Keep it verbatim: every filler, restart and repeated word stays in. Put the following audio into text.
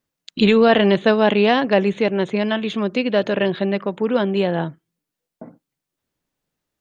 Hirugarren ezaugarria galiziar nazionalismotik datorren jende kopuru handia da.